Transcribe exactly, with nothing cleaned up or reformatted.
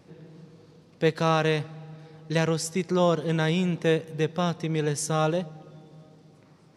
pe care le-a rostit lor înainte de patimile sale,